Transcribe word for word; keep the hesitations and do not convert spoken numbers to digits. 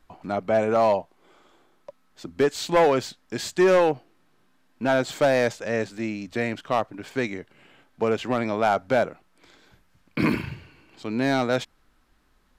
Not bad at all. It's a bit slow. It's, it's still not as fast as the James Carpenter figure, but it's running a lot better. So now let's